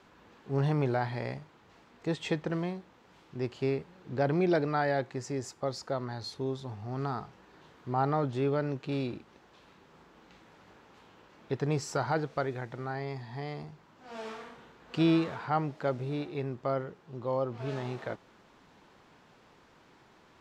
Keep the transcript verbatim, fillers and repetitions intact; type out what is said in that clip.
उन्हें मिला है किस क्षेत्र में? देखिए, गर्मी लगना या किसी स्पर्श का महसूस होना मानव जीवन की इतनी सहज परिघटनाएं हैं कि हम कभी इन पर गौर भी नहीं करते।